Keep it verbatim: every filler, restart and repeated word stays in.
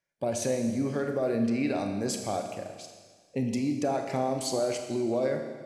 by saying you heard about Indeed on this podcast. Indeed.com slash Blue Wire.